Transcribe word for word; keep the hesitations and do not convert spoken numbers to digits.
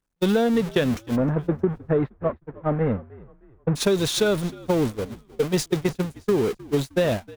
The learned gentleman had the good taste not to come in, and so the servant told them that Mister Gitemthruet was there,